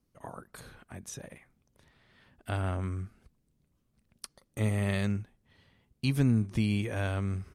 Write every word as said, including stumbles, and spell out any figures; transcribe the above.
arc, I'd say. Um, and even the um,